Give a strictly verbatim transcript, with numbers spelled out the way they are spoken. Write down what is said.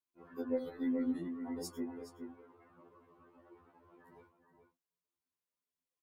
The meaning will be understood.